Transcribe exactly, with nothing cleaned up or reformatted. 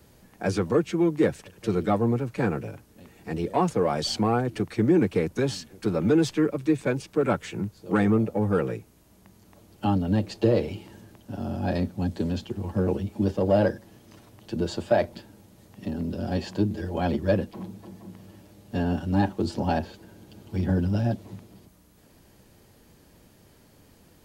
as a virtual gift to the Government of Canada, and he authorized S M I to communicate this to the Minister of Defense Production, Raymond O'Hurley. On the next day, uh, I went to Mister O'Hurley with a letter to this effect, and uh, I stood there while he read it, uh, and that was the last we heard of that.